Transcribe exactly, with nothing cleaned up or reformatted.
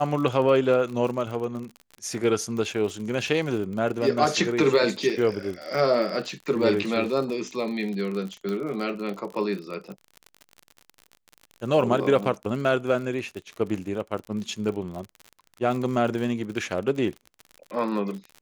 Yağmurlu havayla normal havanın sigarasında şey olsun. Yine şey mi dedin? Merdivenden ya açıktır belki. Çıkıyor mu dedin? Ha, açıktır böyle belki. Merdiven de ıslanmayayım diye oradan çıkıyor değil mi? Merdiven kapalıydı zaten. Ya normal Allah bir Allah. Apartmanın merdivenleri işte. Çıkabildiğin apartmanın içinde bulunan. Yangın merdiveni gibi dışarıda değil. Anladım.